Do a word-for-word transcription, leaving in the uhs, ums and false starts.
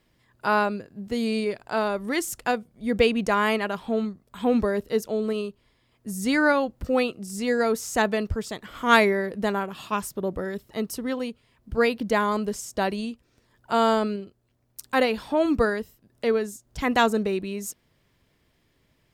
Um, the uh, risk of your baby dying at a home home birth is only zero point zero seven percent higher than at a hospital birth. And to really break down the study, um, at a home birth, it was ten thousand babies.